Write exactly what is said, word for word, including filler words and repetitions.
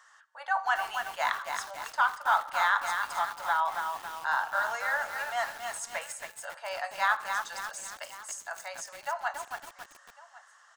We don't want any gaps. When we talked about gaps, we talked about uh, earlier, we meant spaces, okay? A gap is just a space, okay? So we don't want